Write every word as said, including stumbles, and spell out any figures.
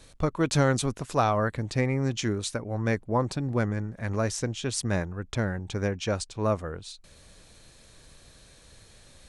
Puck returns with the flower containing the juice that will make wanton women and licentious men return to their just lovers.